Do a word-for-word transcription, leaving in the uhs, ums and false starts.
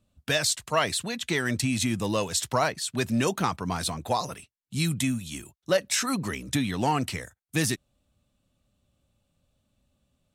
Best price, which guarantees you the lowest price with no compromise on quality. You do you. Let TruGreen do your lawn care. Visit